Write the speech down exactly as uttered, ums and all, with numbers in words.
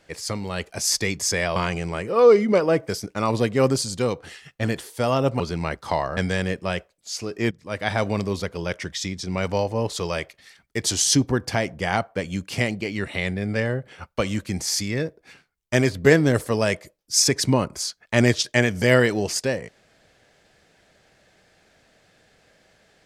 It's some like estate sale buying and like, oh, you might like this. And I was like, yo, this is dope. And it fell out of my, I was in my car. And then it like, it like I have one of those like electric seats in my Volvo. So like, it's a super tight gap that you can't get your hand in there, but you can see it. And it's been there for like six months and it's, and it, there it will stay.